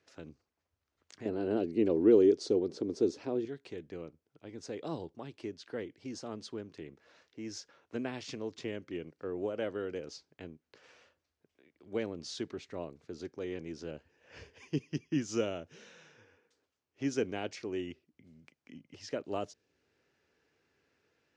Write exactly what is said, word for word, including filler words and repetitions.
And, and, and you know, really, it's so when someone says, how's your kid doing? I can say, oh, my kid's great. He's on swim team. He's the national champion or whatever it is. And Waylon's super strong physically, and he's a, he's a, he's a naturally, he's got lots